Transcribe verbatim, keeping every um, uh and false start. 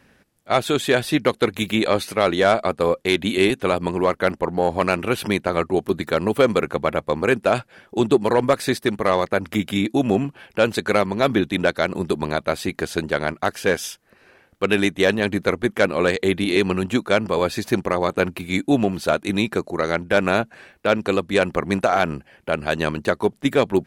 Asosiasi Dokter Gigi Australia atau A D A telah mengeluarkan permohonan resmi tanggal dua puluh tiga November kepada pemerintah untuk merombak sistem perawatan gigi umum dan segera mengambil tindakan untuk mengatasi kesenjangan akses. Penelitian yang diterbitkan oleh A D A menunjukkan bahwa sistem perawatan gigi umum saat ini kekurangan dana dan kelebihan permintaan dan hanya mencakup tiga puluh